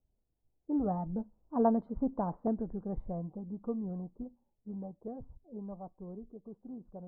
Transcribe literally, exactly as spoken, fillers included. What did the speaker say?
Il web ha la necessità sempre più crescente di community di makers e innovatori che costruiscano